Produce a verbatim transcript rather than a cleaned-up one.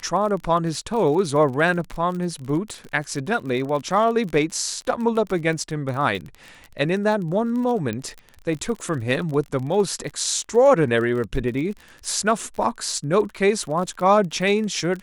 trod upon his toes or ran upon his boot accidentally while Charley Bates stumbled up against him behind, and in that one moment they took from him, with the most extraordinary rapidity, snuff-box, note-case, watch-guard, chain, shirt,